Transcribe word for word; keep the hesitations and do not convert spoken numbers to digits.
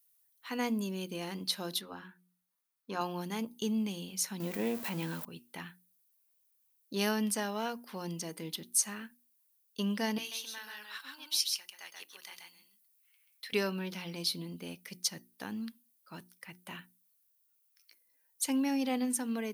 하나님에 대한 저주와 영원한 인내의 선율을 반영하고 있다. 예언자와 구원자들조차 인간의 희망을 확립시켰다기보다는 두려움을 달래주는 데 그쳤던 것 같다. 생명이라는 선물에